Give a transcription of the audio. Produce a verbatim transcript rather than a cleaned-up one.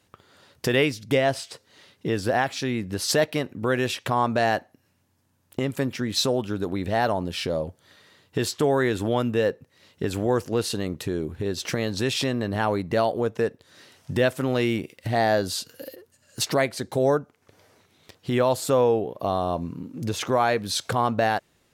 Today's guest is actually the second British combat infantry soldier that we've had on the show. His story is one that is worth listening to. His transition and how he dealt with it definitely has strikes a chord. He also um, describes combat